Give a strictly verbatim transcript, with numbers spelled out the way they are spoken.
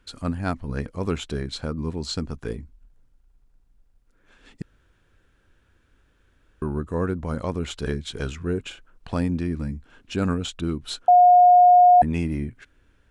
Unhappily, other states had little sympathy. Were regarded by other states as rich, plain-dealing, generous dupes, needy,